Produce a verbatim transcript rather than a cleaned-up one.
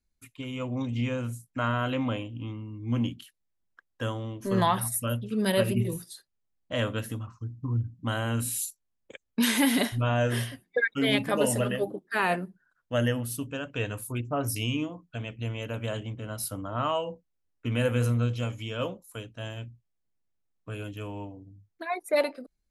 fiquei alguns dias na Alemanha, em Munique. Então foram Nossa, que país. maravilhoso. É, eu gastei uma fortuna, mas, mas foi É, muito acaba bom, sendo um valeu, pouco caro. valeu super a pena. Eu fui sozinho, a minha primeira viagem internacional, primeira vez andando de avião, foi até, foi onde eu, Ai, sério que